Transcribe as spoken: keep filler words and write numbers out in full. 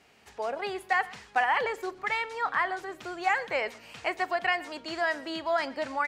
porristas para darle su premio a los estudiantes. Este fue transmitido en vivo en Good Morning